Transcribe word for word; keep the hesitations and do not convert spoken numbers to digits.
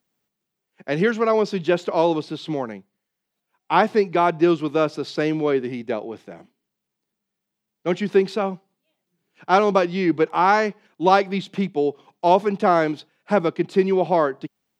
And here's what I want to suggest to all of us this morning. I think God deals with us the same way that He dealt with them. Don't you think so? I don't know about you, but I, like these people, oftentimes have a continual heart to